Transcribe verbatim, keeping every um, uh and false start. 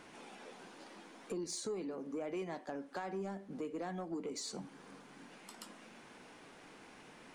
El suelo de arena calcárea de grano grueso.